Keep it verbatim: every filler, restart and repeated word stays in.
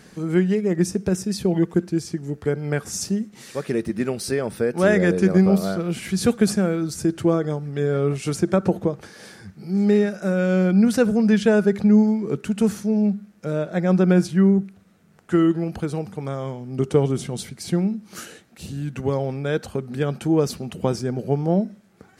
Veuillez la laisser passer sur le côté, s'il vous plaît. Merci. Je crois qu'elle a été dénoncée, en fait. Ouais, elle a été dénoncée. Ouais. Je suis sûr que c'est, c'est toi, hein, mais euh, je ne sais pas pourquoi. Mais euh, nous avons déjà avec nous, tout au fond, euh, Alain Damasio, que l'on présente comme un auteur de science-fiction, qui doit en être bientôt à son troisième roman.